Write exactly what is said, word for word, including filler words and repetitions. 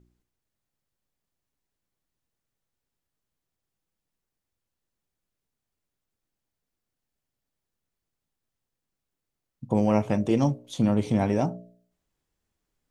Como buen argentino, sin originalidad.